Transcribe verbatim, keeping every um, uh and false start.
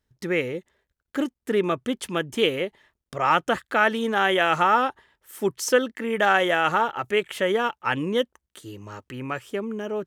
द्वे कृत्रिमपिच् मध्ये प्रातःकालीनायाः फुट्सल्क्रीडायाः अपेक्षया अन्यत् किमपि मह्यं न रोचते।